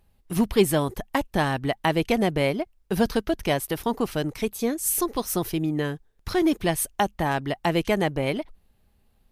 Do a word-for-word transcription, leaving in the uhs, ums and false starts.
vous présente À table avec Annabelle, votre podcast francophone chrétien cent pour cent féminin. Prenez place à table avec Annabelle